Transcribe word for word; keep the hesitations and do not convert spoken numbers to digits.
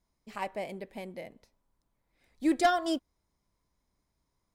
hyper independent. You don't need